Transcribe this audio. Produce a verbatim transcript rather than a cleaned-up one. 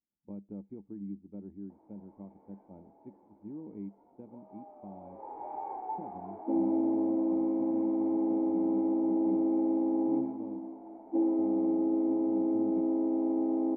But uh, feel free to use the Better Hearing Center talk text line at six zero eight, seven eight five, seven nine one four. We have a